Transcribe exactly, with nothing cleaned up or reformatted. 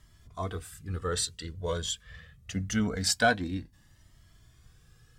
out of university was to do a study